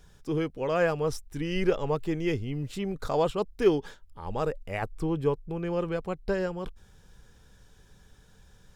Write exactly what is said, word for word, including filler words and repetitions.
হয়ে পড়ায় আমার স্ত্রীর আমাকে নিয়ে হিমশিম খাওয়া সত্ত্বেও আমার এত যত্ন নেওয়ার ব্যাপারটায় আমার